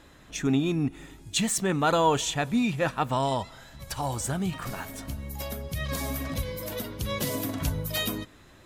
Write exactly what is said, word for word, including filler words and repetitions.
چون این جسم مرا شبیه هوا تازه می کند.